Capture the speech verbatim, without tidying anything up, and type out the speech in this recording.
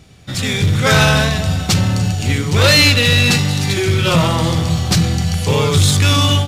To cry, you waited too long for school.